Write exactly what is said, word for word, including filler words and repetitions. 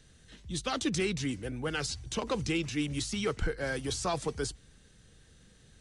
You start to daydream, and when I talk of daydream, you see your uh, yourself with this